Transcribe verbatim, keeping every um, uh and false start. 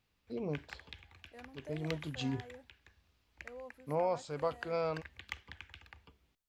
E muito. Eu não Depende tenho muito do dia. Eu ouvi Nossa, é bacana.